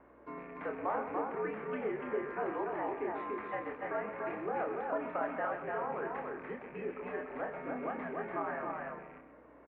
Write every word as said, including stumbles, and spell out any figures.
The Mazda three is the total package and is priced below twenty-five thousand dollars. This vehicle has less than one hundred miles.